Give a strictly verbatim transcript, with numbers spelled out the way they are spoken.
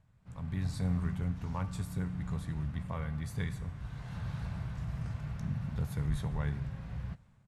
And Vincent returned to Manchester because he will be father in this day, so that's the reason why